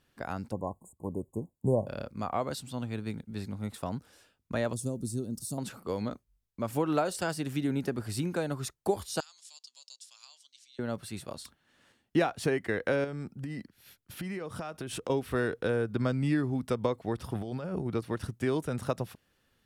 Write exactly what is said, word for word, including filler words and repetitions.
aan tabaksproducten. Ja. Uh, maar arbeidsomstandigheden wist ik nog niks van. Maar jij was wel bij iets heel interessants gekomen. Maar voor de luisteraars die de video niet hebben gezien, kan je nog eens kort samenvatten wat dat verhaal van die video nou precies was? Ja, zeker. Um, die video gaat dus over uh, de manier hoe tabak wordt gewonnen, hoe dat wordt geteeld. En het gaat dan